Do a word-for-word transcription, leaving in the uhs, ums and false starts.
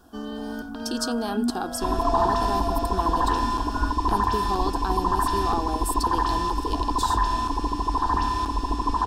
teaching them to observe all that I have commanded you. And behold, I am with you always to the end of the age.